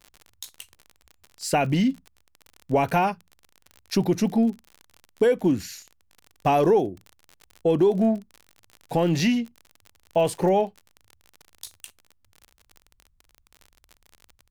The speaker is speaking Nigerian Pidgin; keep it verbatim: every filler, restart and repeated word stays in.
sabi, waka, chukuchuku, kpekus, paro, odogu, konji, oskro.